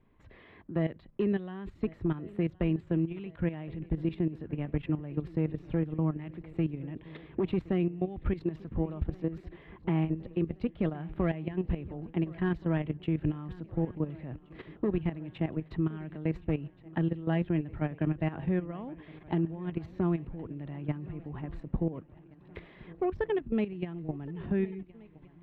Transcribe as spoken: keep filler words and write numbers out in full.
that in the last six months there's been some newly created positions at the Aboriginal Legal Service through the Law and Advocacy Unit, which is seeing more prisoner support officers and, in particular, for our young people, an incarcerated juvenile support worker. We'll be having a chat with Tamara Gillespie a little later in the program about her role and why it is so important that our young people have support. We're also going to meet a young woman who